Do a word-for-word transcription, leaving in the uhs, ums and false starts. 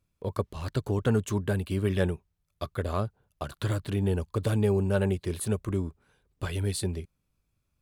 ఒక పాత కోటను చూడ్డానికి వెళ్ళాను, అక్కడ అర్ధరాత్రి నేనొక్కదాన్నే ఉన్నానని తెలిసినప్పుడు భయమేసింది.